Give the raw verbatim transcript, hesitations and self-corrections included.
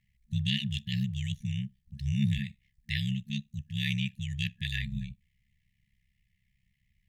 প্ৰবল বতাহ বৰষুণ ধুমুহাই তেওঁলোকক উটুৱাই নি কৰবাত পেলাইগৈ।